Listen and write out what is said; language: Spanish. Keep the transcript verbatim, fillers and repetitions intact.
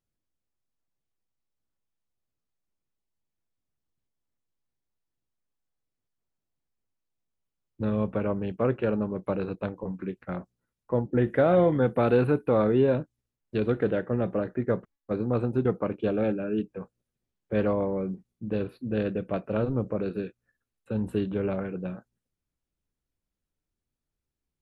No, pero a mí parquear no me parece tan complicado. Complicado me parece todavía, y eso que ya con la práctica pues es más sencillo parquearlo de ladito, pero de, de, de para atrás me parece sencillo, la verdad.